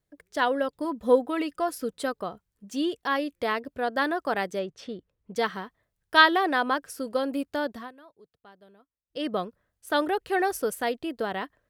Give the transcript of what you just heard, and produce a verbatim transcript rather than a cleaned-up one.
ଚାଉଳକୁ ଭୌଗୋଳିକ ସୂଚକ ଜି.ଆଇ. ଟ୍ୟାଗ୍ ପ୍ରଦାନ କରାଯାଇଛି, ଯାହା କାଲାନାମାକ୍ ସୁଗନ୍ଧିତ ଧାନ ଉତ୍ପାଦନ ଏବଂ ସଂରକ୍ଷଣ ସୋସାଇଟି ଦ୍ୱାରା